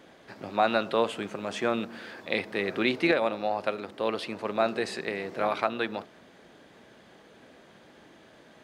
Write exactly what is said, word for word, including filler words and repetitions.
Nos mandan toda su información este, turística y bueno, vamos a estar los, todos los informantes eh, trabajando y mostrando.